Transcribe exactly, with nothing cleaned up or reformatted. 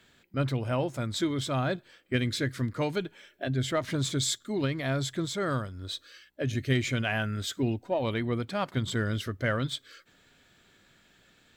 Mental health and suicide, getting sick from COVID, and disruptions to schooling as concerns. Education and school quality were the top concerns for parents.